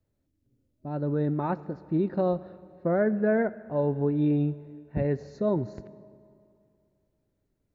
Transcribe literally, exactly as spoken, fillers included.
But we must speak further of in his songs.